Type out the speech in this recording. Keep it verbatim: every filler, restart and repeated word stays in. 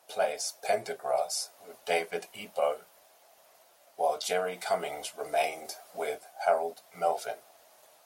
plays Pendergrass with David Ebo, while Jerry Cummings remained with Harold Melvin.